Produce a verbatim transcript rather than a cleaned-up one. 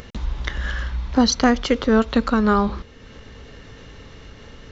поставь четвертый канал